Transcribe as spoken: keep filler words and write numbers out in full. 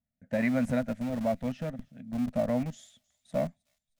تقريبا سنة ألفين وأربعتاشر الجون بتاع راموس، صح؟